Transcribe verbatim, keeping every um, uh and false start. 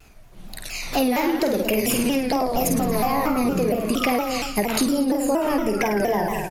El ámbito de crecimiento es moderadamente vertical, adquiriendo formas de candelabro.